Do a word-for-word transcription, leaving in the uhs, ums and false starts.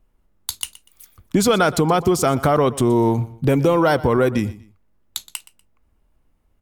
This one na tomatoes and carrot o. Dem don ripe already.